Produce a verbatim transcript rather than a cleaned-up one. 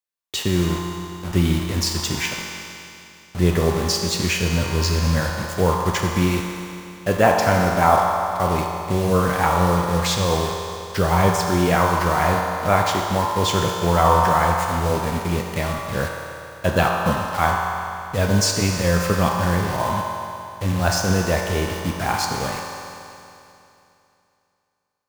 to the institution, the adult institution that was in American Fork, which would be at that time about probably four hour or so drive, three hour drive, actually more closer to four hour drive from Logan to get down here at that point in time. Devin stayed there for not very long. In less than a decade, he passed away.